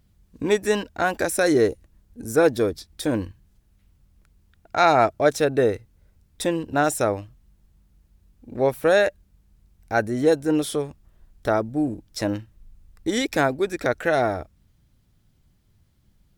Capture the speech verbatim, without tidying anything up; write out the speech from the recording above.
Ne din ankasa yɛ Zajoj Tun, a ɔkyerɛ dɛ Tun n'asaw. Wɔfrɛ adeyɛde no so Tabu kyɛn. Iyi ka agudi kakra a